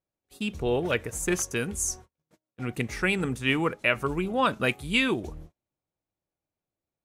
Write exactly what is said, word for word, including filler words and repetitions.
people, like assistants, and we can train them to do whatever we want, like you.